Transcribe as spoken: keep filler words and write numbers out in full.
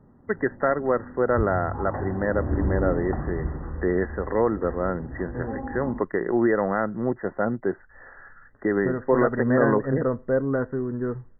Que Star Wars fuera la, la primera primera de ese de ese rol, ¿verdad? En ciencia ficción, porque hubieron an, muchas antes que pero por la primera en romperla, según yo.